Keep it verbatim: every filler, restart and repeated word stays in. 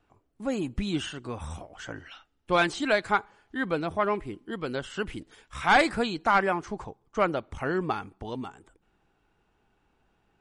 未必是个好事了。短期来看，日本的化妆品、日本的食品还可以大量出口，赚得盆满钵满的。